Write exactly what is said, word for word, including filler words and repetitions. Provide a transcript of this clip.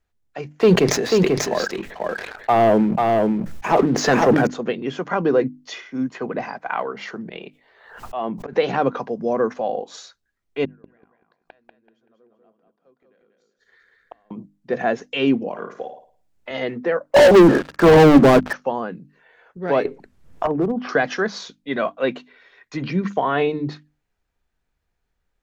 I think it's a, I think state, it's park. a state park. Um, um, out in central out in... Pennsylvania, so probably like two, two and a half hours from me. Um, but they have a couple waterfalls in and around, and then there's another one up in the Poconos um, that has a waterfall, and they're always so much fun, right. but a little treacherous. You know, like, did you find